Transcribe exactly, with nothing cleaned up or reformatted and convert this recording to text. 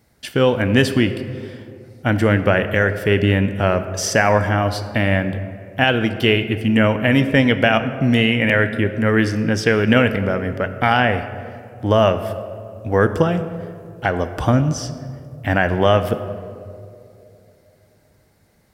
Phil, and this week I'm joined by Eric Fabian of Sour House. And out of the gate, if you know anything about me, and Eric, you have no reason necessarily to know anything about me, but I love wordplay, I love puns, and I love